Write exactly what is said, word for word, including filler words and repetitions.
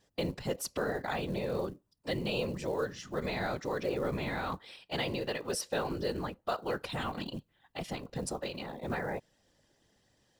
in Pittsburgh, I knew the name George Romero, George A. Romero, and I knew that it was filmed in like Butler County, I think, Pennsylvania. Am I right?